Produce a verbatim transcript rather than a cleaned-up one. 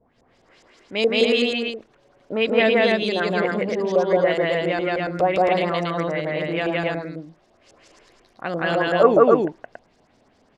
Maybe, maybe, maybe I'm, you know, hitting people every day, maybe I'm biting my hand every day, maybe I'm, I don't know, oh, oh,